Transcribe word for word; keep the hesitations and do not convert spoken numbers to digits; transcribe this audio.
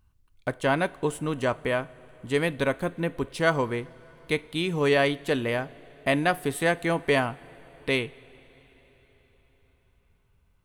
ਅਚਾਨਕ ਉਸ ਨੂੰ ਜਾਪਿਆ ਜਿਵੇਂ ਦਰਖ਼ਤ ਨੇ ਪੁੱਛਿਆ ਹੋਵੇ ਕਿ ਕੀ ਹੋਇਆ ਈ ਝੱਲਿਆ, ਏਨਾ ਫਿੱਸਿਆ ਕਿਉਂ ਪਿਆਂ? ਤੇ